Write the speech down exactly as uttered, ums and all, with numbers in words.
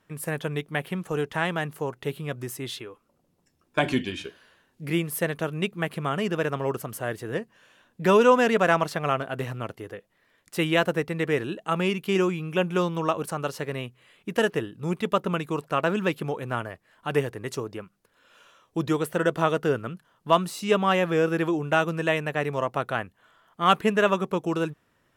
Senator Nick McKim, for your time and for taking up this issue. Thank you, Disha. Green senator നിക് മെക്കിമാണ് ഇതുവരെ നമ്മളോട് സംസാരിച്ചത്. ഗൗരവമേറിയ പരാമർശങ്ങളാണ് അദ്ദേഹം നടത്തിയത്. ചെയ്യാത്ത തെറ്റിന്റെ പേരിൽ അമേരിക്കയിലോ ഇംഗ്ലണ്ടിലോ നിന്നുള്ള ഒരു സന്ദർശകനെ ഇത്തരത്തിൽ നൂറ്റിപ്പത്ത് മണിക്കൂർ തടവിൽ വയ്ക്കുമോ എന്നാണ് അദ്ദേഹത്തിന്റെ ചോദ്യം. ഉദ്യോഗസ്ഥരുടെ ഭാഗത്തു നിന്നും വംശീയമായ വേർതിരിവ് ഉണ്ടാകുന്നില്ല എന്ന കാര്യം ഉറപ്പാക്കാൻ ആഭ്യന്തര വകുപ്പ് കൂടുതൽ